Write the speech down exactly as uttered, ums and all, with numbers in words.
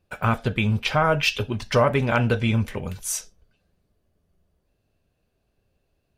after being charged with driving under the influence.